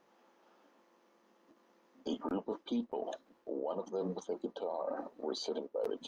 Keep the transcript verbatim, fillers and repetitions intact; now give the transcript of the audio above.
A group of people, one of them with a guitar, were sitting by the